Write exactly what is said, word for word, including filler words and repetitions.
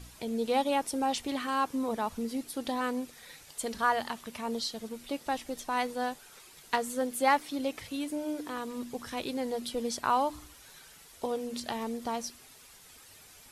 in Nigeria zum Beispiel haben oder auch im Südsudan, die Zentralafrikanische Republik beispielsweise. Also sind sehr viele Krisen, ähm, Ukraine natürlich auch. Und ähm, da ist